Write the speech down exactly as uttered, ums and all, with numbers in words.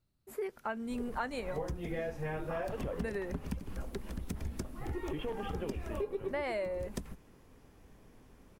아니 아니에요. 네네. 드셔보신 적 있으세요? 네.